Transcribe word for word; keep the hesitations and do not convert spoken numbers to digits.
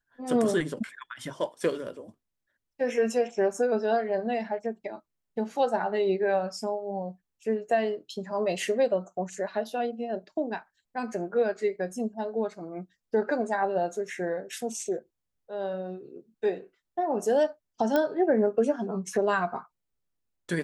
这不是一种开玩笑，就这种。确实确实，所以我觉得人类还是挺挺复杂的一个生物，是在品尝美食味的同时，还需要一点点痛感，让整个这个进餐过程就是更加的就是舒适。呃，对。但是我觉得好像日本人不是很能吃辣吧？对